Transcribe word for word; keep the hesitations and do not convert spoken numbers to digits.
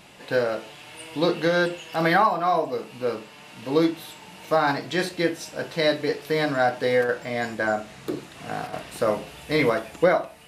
to look good. I mean, all in all, the, the veloute's fine. It just gets a tad bit thin right there, and uh, uh, so anyway, well,